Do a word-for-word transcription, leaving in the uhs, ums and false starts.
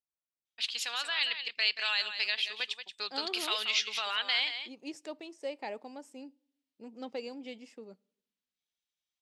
Acho que isso é um azar, né? Porque pra ir pra lá e não pegar chuva, tipo, pelo tanto uhum. que falam de chuva lá, né? Isso que eu pensei, cara. Como assim? Não, não peguei um dia de chuva.